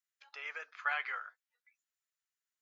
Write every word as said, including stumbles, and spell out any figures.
David Prager.